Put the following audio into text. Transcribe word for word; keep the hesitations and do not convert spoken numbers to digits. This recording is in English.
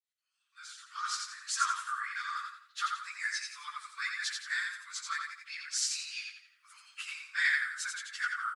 Mister Boston himself hurried on, chuckling as he thought of the way Mister Panther was likely to be received with old King Bear in such a temper.